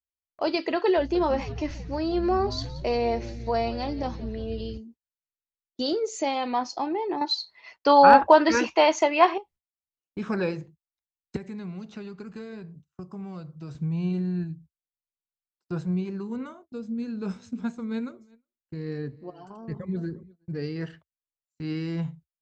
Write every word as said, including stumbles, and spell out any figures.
Oye, creo que la última vez que fuimos eh, fue en el dos mil quince, más o menos. ¿Tú Ah, cuándo ok. hiciste ese viaje? Híjole, ya tiene mucho. Yo creo que fue como dos mil, dos mil uno, dos mil dos más o menos, que Wow. dejamos de, de ir. Sí.